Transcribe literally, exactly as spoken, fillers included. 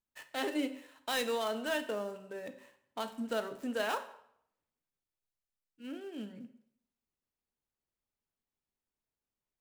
아니, 아니, 너 안 좋아할 줄 알았는데. 아, 진짜로? 진짜야? 음.